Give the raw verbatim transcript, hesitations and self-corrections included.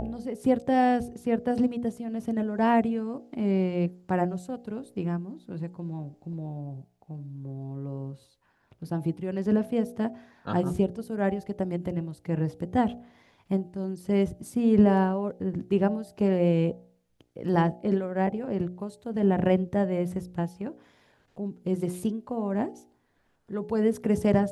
no sé, ciertas, ciertas limitaciones en el horario eh, para nosotros, digamos, o sea, como, como, como los, los anfitriones de la fiesta, ajá, hay ciertos horarios que también tenemos que respetar. Entonces, sí, la, digamos que la, el horario, el costo de la renta de ese espacio es de cinco horas, lo puedes crecer hasta